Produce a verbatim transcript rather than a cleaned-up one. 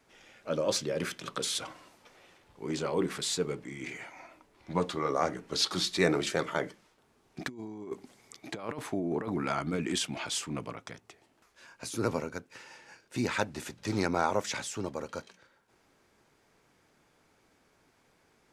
أنا أصلي عرفت القصة، وإذا عرف السبب إيه بطل العجب. بس قصتي أنا مش فاهم حاجة. أنتوا تعرفوا رجل أعمال اسمه حسونة بركات؟ حسونة بركات؟ في حد في الدنيا ما يعرفش حسونة بركات؟